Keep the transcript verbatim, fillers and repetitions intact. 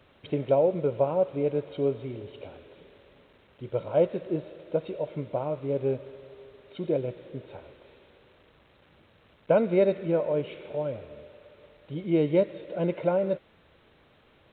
durch den Glauben bewahrt werde zur Seligkeit, die bereitet ist, dass sie offenbar werde zu der letzten Zeit. Dann werdet ihr euch freuen, die ihr jetzt eine kleine